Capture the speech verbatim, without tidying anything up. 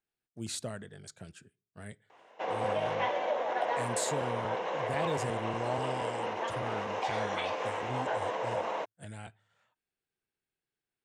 we started in this country, right? Um, and so that is a long-term journey that we are on. And I,